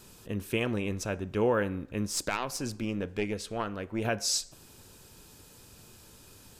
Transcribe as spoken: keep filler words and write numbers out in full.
and family inside the door, and, and spouses being the biggest one. Like we had,